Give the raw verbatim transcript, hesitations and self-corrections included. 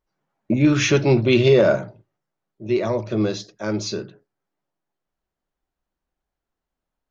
"You shouldn't be here," the alchemist answered.